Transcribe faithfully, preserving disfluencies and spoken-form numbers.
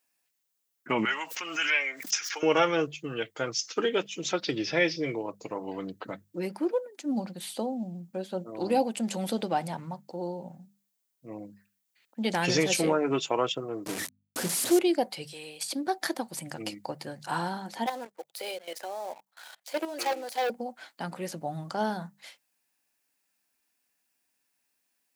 그 외국 분들이랑 재통을 하면 좀 약간 스토리가 좀 살짝 이상해지는 것 같더라고 보니까. 왜 그러는지 모르겠어. 그래서 어. 우리하고 좀 정서도 많이 안 맞고. 어. 근데 나는 기생충만 해도 잘하셨는데. 그 스토리가 되게 신박하다고 생각했거든. 음. 아, 사람을 복제해내서 새로운 삶을 살고 난 그래서 뭔가